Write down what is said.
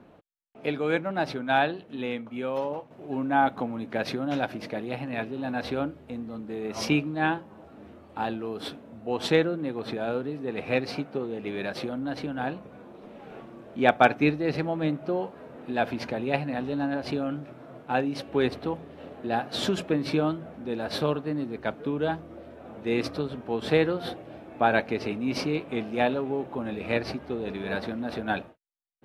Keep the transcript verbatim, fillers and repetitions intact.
El Gobierno Nacional le envió una comunicación a la Fiscalía General de la Nación en donde designa a los voceros negociadores del Ejército de Liberación Nacional, y a partir de ese momento la Fiscalía General de la Nación ha dispuesto la suspensión de las órdenes de captura de estos voceros para que se inicie el diálogo con el Ejército de Liberación Nacional.